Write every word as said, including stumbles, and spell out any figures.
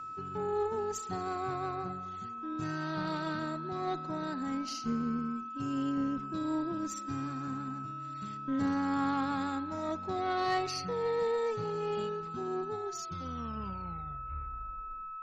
菩萨南无观世音菩萨南无观世音菩萨。